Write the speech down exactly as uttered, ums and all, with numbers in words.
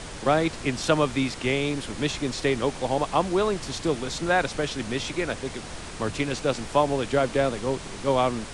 right, in some of these games with Michigan State and Oklahoma. I'm willing to still listen to that, especially Michigan. I think if Martinez doesn't fumble, they drive down, they go, they go out and